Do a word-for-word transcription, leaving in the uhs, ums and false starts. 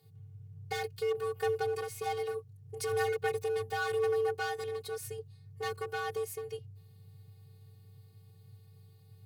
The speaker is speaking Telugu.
టర్కీ భూకంపం దృశ్యాలలో జనాలు పడుతున్న దారుణమైన బాధలను చూసి నాకు బాధేసింది.